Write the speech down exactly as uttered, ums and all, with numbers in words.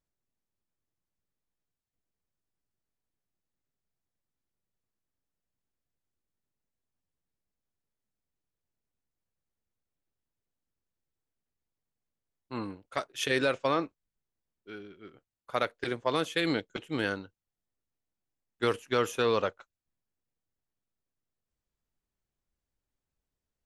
Hmm, ka- şeyler falan e, karakterin falan şey mi? Kötü mü yani? Gör görsel olarak.